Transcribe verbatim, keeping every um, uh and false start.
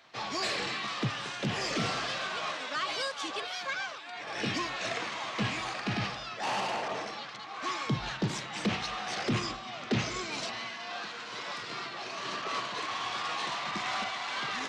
Right hook, he can fly.